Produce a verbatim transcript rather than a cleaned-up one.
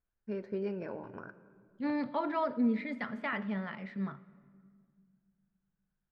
可以推荐给我吗？嗯，欧洲你是想夏天来是吗？